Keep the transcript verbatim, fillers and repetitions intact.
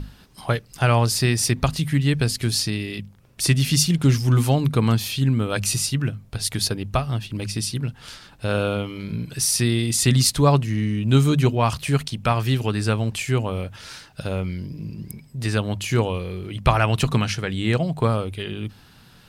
Ouais, alors c'est, c'est particulier parce que c'est, c'est difficile que je vous le vende comme un film accessible, parce que ça n'est pas un film accessible. Euh, c'est, c'est l'histoire du neveu du roi Arthur qui part vivre des aventures... Euh, euh, des aventures... Euh, il part à l'aventure comme un chevalier errant, quoi.